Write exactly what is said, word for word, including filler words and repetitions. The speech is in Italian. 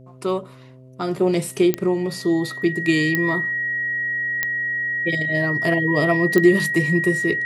fatto anche un escape room su Squid Game. Era, era- era molto divertente, sì.